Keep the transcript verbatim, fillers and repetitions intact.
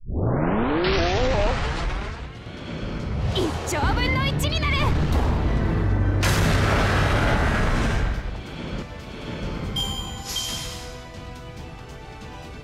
一兆分の一になる。